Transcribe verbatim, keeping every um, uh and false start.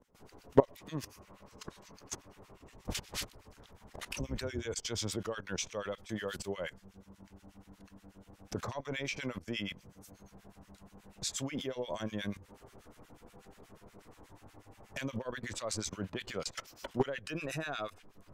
But let me tell you this, just as the gardeners start up two yards away. The combination of the sweet yellow onion and the barbecue sauce is ridiculous. What I didn't have